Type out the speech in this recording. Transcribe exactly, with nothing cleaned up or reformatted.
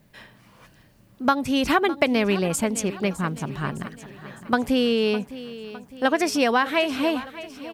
บางทีถ้ามันเป็นใน relationship ในความสัมพันธ์อะบางทีเราก็จะเชียร์ว่าให้ให้